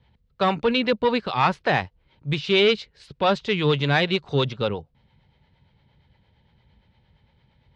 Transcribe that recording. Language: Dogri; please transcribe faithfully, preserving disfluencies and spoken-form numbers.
कंपनी दे भविक्ख आस्तै विशेश, स्पश्ट योजनाएं दी खोज करो।